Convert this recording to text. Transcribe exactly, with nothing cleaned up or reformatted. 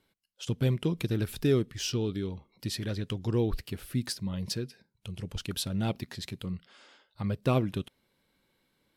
Στο πέμπτο και τελευταίο επεισόδιο της σειράς για το growth και fixed mindset, τον τρόπο σκέψης ανάπτυξης και τον αμετάβλητο